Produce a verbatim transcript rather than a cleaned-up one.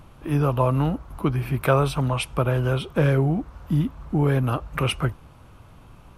i de l'ONU codificades amb les parelles E U i U N respectivament.